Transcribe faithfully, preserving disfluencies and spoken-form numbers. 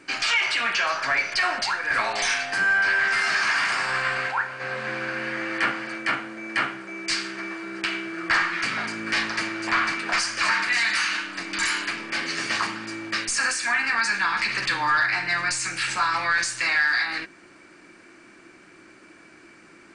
You can't do a job right. Don't do it at all. So this morning there was a knock at the door, and there was some flowers there, and